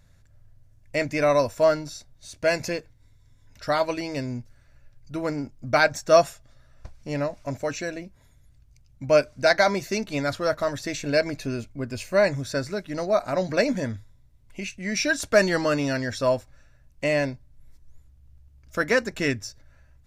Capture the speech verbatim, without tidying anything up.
emptied out all the funds, spent it, traveling and doing bad stuff, you know, unfortunately. But that got me thinking. That's where that conversation led me to this, with this friend who says, look, you know what? I don't blame him. He sh- you should spend your money on yourself and forget the kids.